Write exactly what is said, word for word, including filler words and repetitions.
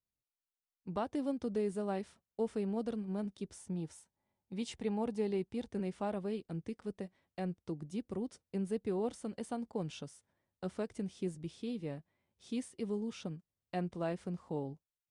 But even today the life of a modern man keeps myths, which primordially appeared in a faraway antiquity and took deep roots in the person as unconscious, affecting his behavior, his evolution, and life in whole.